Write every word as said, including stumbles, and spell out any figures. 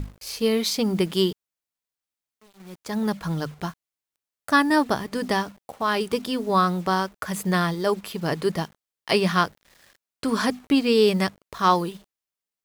ꯁꯦꯌꯔꯁꯤꯡꯗꯒꯤ ꯇꯣꯏꯅ ꯆꯪꯅ ꯐꯪꯂꯛꯄ ꯀꯥꯟꯅꯕ ꯑꯗꯨꯗ ꯈ꯭ꯋꯥꯏꯗꯒꯤ ꯋꯥꯡꯕ ꯈꯥꯖꯅꯥ ꯂꯧꯈꯤꯕ ꯑꯗꯨꯗ ꯑꯩꯍꯥꯛ ꯇꯨꯍꯠꯄꯤꯔꯦꯅ ꯐꯥꯎꯢ ꯫